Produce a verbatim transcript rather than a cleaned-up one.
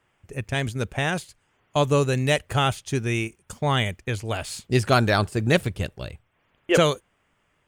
at times in the past, although the net cost to the client is less. It's gone down significantly. Yep. So